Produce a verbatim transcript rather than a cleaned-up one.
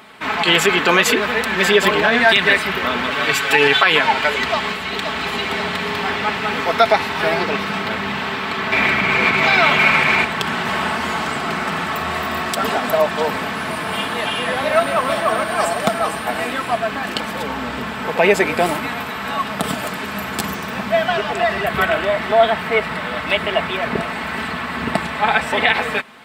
Que ya se quitó Messi. Messi ya se quitó. ¿Quién? Este, Paya. O tapa. O Paya se quitó, ¿no? No hagas esto, mete la pierna. Ah, sí hace.